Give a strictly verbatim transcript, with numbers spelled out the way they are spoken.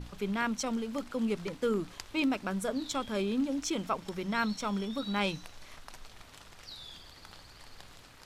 ở Việt Nam trong lĩnh vực công nghiệp điện tử, vi mạch bán dẫn cho thấy những triển vọng của Việt Nam trong lĩnh vực này.